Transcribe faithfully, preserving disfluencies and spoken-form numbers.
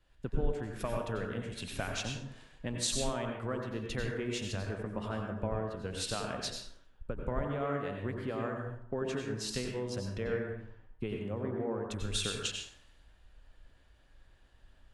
The poultry followed her in interested fashion, and swine grunted interrogations at her from behind the bars of their sties. But barnyard and rickyard, orchard and stables and dairy gave no reward to her search.